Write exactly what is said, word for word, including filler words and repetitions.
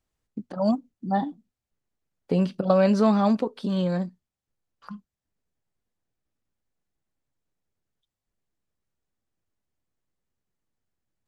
Então, né? Tem que pelo menos honrar um pouquinho, né?